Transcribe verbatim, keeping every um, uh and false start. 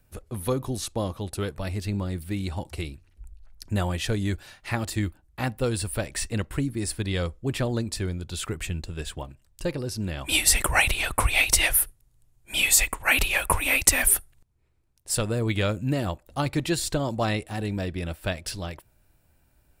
vocal sparkle to it by hitting my V hotkey. Now I show you how to add those effects in a previous video, which I'll link to in the description to this one. Take a listen now. Music Radio Creative. Music Radio Creative. So there we go. Now, I could just start by adding maybe an effect like